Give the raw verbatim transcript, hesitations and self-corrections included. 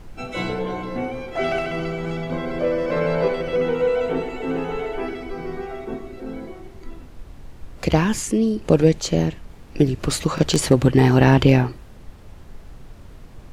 Krásný podvečer, milí posluchači Svobodného rádia.